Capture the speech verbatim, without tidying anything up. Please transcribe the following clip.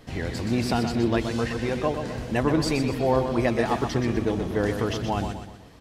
Here, it's Nissan's new light commercial vehicle. Never been seen before. We had the opportunity to build the very first one.